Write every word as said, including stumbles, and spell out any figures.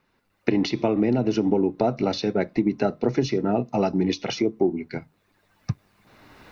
Principalment ha desenvolupat la seva activitat professional a l'administració pública.